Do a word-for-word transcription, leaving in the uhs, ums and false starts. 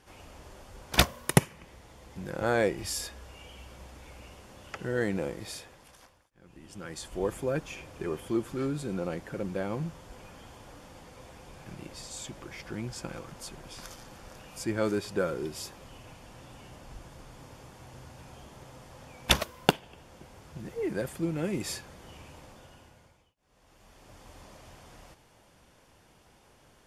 Nice. Very nice. I have these nice four fletch. They were flu-flus, and then I cut them down. And these super string silencers. Let's see how this does. Hey, that flew nice.